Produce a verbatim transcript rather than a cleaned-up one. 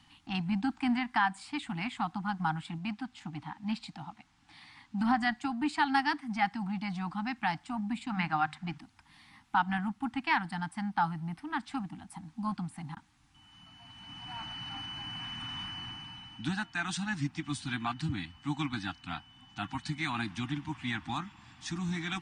এই বিদ্যুৎ কেন্দ্রের কাজ শেষ হলে শতভাগ মানুষের বিদ্যুৎ সুবিধা নিশ্চিত হবে। দু হাজার চব্বিশ সাল নাগাদ জাতীয় গ্রিডে যোগ হবে প্রায় চব্বিশশো মেগাওয়াট বিদ্যুৎ। পাবনার রূপপুর থেকে আরো জানাচ্ছেন তাওহিদ মিথুন আর ছবি তুলেছেন গৌতম সিনহা। দুই হাজার তেরো সালে ভিত্তিপ্রস্তরের মাধ্যমে প্রকল্পে যাত্রা, তারপর থেকে অনেক জটিল প্রক্রিয়ার পর শুরু হয়ে গেল